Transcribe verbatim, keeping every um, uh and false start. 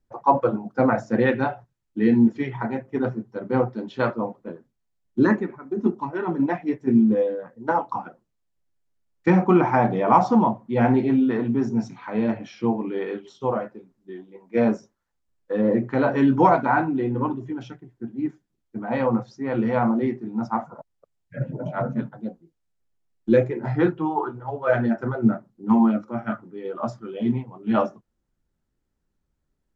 يتقبل المجتمع السريع ده، لان في حاجات كده في التربيه والتنشئه بتبقى مختلفه. لكن حبيت القاهره من ناحيه انها القاهره فيها كل حاجه، يعني العاصمه، يعني البيزنس، الحياه، الشغل، سرعه الانجاز، البعد عن، لان برضو في مشاكل في الريف اجتماعيه ونفسيه اللي هي عمليه الناس عارفه مش عارف ايه الحاجات دي. لكن اهلته ان هو يعني يتمنى ان هو يلتحق بالقصر العيني، ولا ليه اصدقاء